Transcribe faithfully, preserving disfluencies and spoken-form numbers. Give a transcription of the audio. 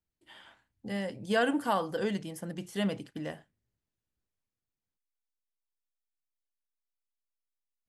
Ee, yarım kaldı, öyle diyeyim sana, bitiremedik bile.